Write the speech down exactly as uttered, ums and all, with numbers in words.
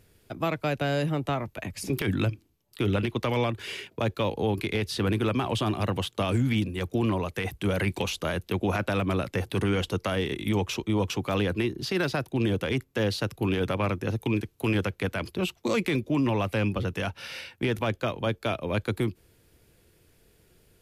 varkaita jo ihan tarpeeksi. Kyllä. Kyllä, niin kuin tavallaan vaikka oonkin etsivä, niin kyllä mä osaan arvostaa hyvin ja kunnolla tehtyä rikosta. Että joku hätälämällä tehty ryöstö tai juoksu, juoksukaljat, niin siinä sä et kunnioita itseä, sä et kunnioita vartijaa, sä et kunnioita ketään. Mutta jos oikein kunnolla tempaset ja viet vaikka, vaikka, vaikka